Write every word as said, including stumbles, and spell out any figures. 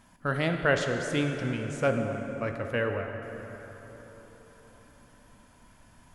Her hand pressure seemed to me suddenly like a farewell.